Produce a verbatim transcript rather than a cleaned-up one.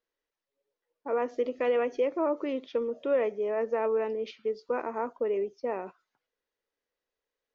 Abasirikare bakekwaho kwica umuturage bazaburanishirizwa ahakorewe icyaha.